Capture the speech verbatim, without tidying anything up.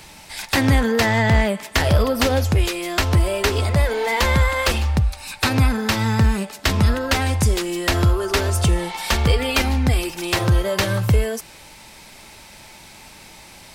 I never lie, I always was real, baby. I never lie, I never lie, I never lied to you, I always was true. Baby, you make me a little confused.